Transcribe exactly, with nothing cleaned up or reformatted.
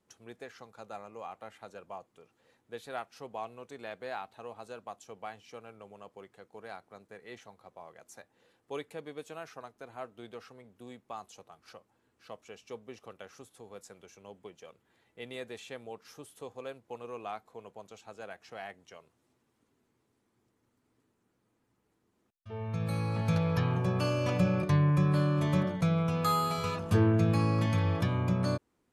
মৃতের সংখ্যা দাঁড়ালো আটাশ হাজার বাহাত্তর। দেশের আটশো বাউন্নটি ল্যাবে আঠারো হাজার পাঁচশো বাইশ জনের নমুনা পরীক্ষা করে আক্রান্তের এই সংখ্যা পাওয়া গেছে। পরীক্ষা বিবেচনায় শনাক্তের হার দুই দশমিক দুই পাঁচ শতাংশ। সবশেষ চব্বিশ ঘন্টায় সুস্থ হয়েছেন দুশো নব্বই জন। এ নিয়ে দেশে মোট সুস্থ হলেন পনেরো লাখ উনপঞ্চাশ হাজার একশো এক জন।